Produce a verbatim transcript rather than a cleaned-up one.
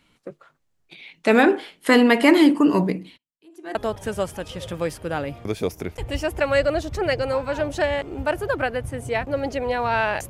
Spoko. تمام، فالمكان هيكون اوبن. A to chce zostać jeszcze w wojsku dalej. Do siostry. To siostra mojego narzeczonego. No uważam, że bardzo dobra decyzja. No będzie miała